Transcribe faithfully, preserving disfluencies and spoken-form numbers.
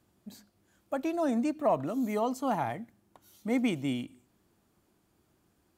But you know, in the problem we also had maybe the